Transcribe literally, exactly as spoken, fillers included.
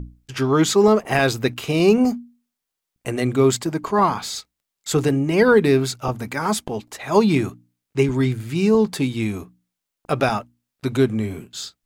Jerusalem as the king, and then goes to the cross. So the narratives of the gospel tell you, they reveal to you about the good news.